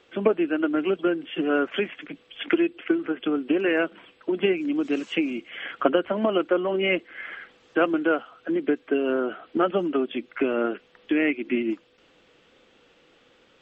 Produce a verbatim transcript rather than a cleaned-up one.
somebody then the Maglebench Free Spirit Film Festival Delaya, Uje Nimudelchi, Kada Samala Talonye, Damanda, Anibet Nazam Dojik, Tuegi.